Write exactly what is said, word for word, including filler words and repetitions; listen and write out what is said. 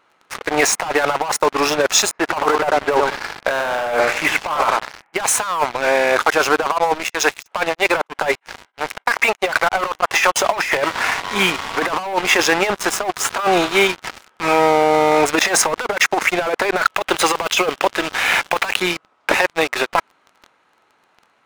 nie stawia na własną drużynę. Wszyscy faworytami będą e, Hiszpana. Ja sam, e, chociaż wydawało mi się, że Hiszpania nie gra tutaj tak pięknie jak na Euro dwa tysiące osiem i wydawało mi się, że Niemcy są w stanie jej mm, zwycięstwo odebrać w półfinale, to jednak po tym, co zobaczyłem, po tym, po takiej pewnej grze, tak